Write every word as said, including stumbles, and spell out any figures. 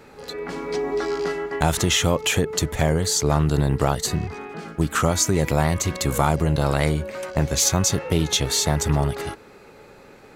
After a short trip to Paris, London and Brighton, we crossed the Atlantic to vibrant L A and the sunset beach of Santa Monica.